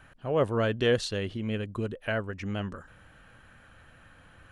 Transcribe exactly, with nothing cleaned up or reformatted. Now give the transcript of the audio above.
However, I dare say he made a good average member.